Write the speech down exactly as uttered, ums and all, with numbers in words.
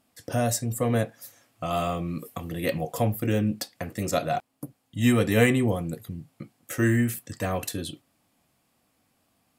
person from it. Um, I'm going to get more confident and things like that. You are the only one that can prove the doubters